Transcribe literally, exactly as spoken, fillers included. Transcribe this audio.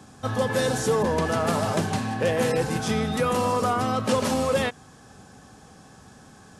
La tua persona è di Ciglio, la tua pure